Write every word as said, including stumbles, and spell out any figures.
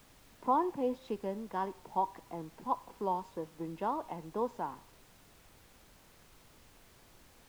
Prawn Paste Chicken, Garlic Pork and Pork Floss with Brinjal and Dosa.